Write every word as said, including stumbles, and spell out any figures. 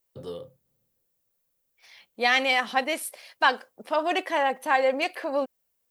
Yani Hades bak favori karakterlerim ya Kıvıl